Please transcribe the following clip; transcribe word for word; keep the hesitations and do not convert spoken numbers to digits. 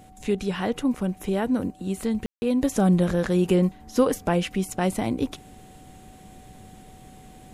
Für die Haltung von Pferden und Eseln bestehen besondere Regeln. So ist beispielsweise ein